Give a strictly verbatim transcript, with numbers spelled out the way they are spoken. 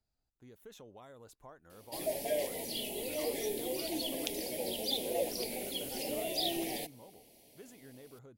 The official wireless partner of all T-Mobile. Visit your neighborhood